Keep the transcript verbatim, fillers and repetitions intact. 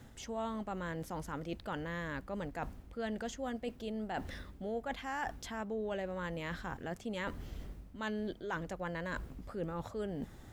ช่วงประมาณ สองสาม อาทิตย์ก่อนหน้าก็เหมือนกับเพื่อนก็ชวนไปกินแบบหมูกระทะชาบูอะไรประมาณนี้ค่ะแล้วทีเนี้ยมันหลังจากวันนั้นอ่ะผื่นมันก็ขึ้น